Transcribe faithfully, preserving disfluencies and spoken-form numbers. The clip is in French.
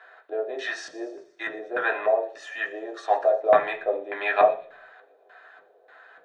Le régicide et les événements qui suivirent sont acclamés comme des miracles.